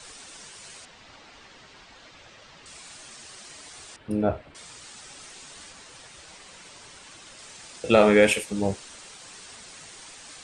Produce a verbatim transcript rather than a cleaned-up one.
لا. لا، ما جاش في الموضوع.